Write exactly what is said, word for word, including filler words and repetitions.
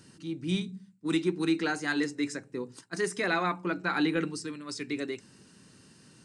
की भी पूरी की पूरी क्लास यहाँ लिस्ट देख सकते हो। अच्छा, इसके अलावा आपको लगता है अलीगढ़ मुस्लिम यूनिवर्सिटी का देख